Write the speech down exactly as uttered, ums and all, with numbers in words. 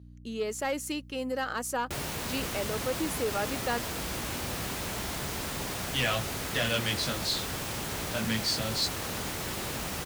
ESIC केंद्रां आसा जीं ॲलोपथी सेवा दितात? Yeah, yeah, that makes sense. That makes sense.